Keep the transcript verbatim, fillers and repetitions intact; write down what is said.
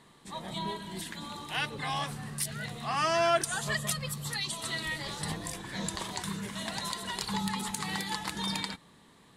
Proszę zrobić przejście.